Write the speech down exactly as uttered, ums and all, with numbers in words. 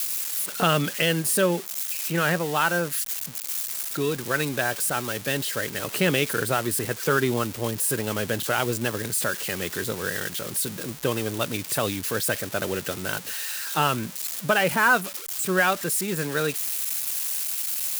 Um, and so, you know, I have a lot of good running backs on my bench right now. Cam Akers obviously had thirty-one points sitting on my bench, but I was never going to start Cam Akers over Aaron Jones. So don't even let me tell you for a second that I would have done that. Um, but I have throughout the season really